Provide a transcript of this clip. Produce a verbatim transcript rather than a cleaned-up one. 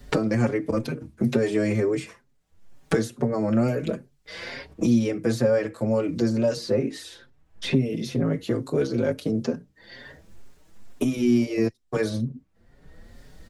maratón de Harry Potter. Entonces yo dije, uy, pues pongámonos a verla. Y empecé a ver como desde las seis, si, si no me equivoco, desde la quinta. Y después